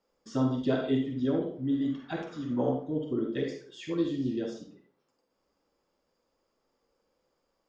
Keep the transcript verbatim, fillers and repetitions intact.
Les syndicats étudiants militent activement contre le texte sur les universités.